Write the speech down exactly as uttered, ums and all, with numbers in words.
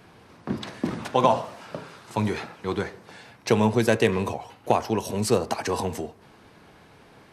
报告，冯局、刘队，郑文辉在店门口挂出了红色的打折横幅。